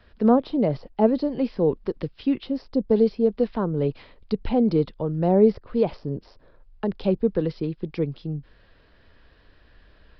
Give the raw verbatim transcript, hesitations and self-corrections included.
The Marchioness evidently thought that the future stability of the family depended on Mary's quiescence and capability for drinking.